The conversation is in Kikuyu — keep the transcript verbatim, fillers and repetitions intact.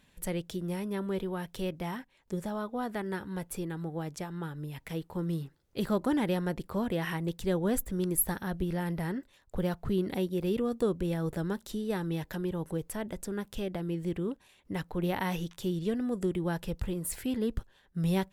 tarĩki inyanya mweri wa kenda thutha wa gwathana matĩna mũgwanja ma mĩaka ikũmi. Igongona rĩa mathiko rĩahanĩkire Westminster Abbey, London, kũrĩa Queen aigĩrĩirwo thũmbĩ ya ũthamaki ya mĩaka mĩrongo ĩtandatũ na kenda mĩthiru na kũrĩa ahikĩirio nĩ mũthuri wake Prince Philip mĩaka